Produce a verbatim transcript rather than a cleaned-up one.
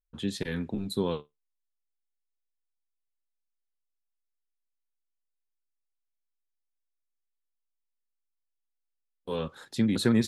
之前工作我经历，所以您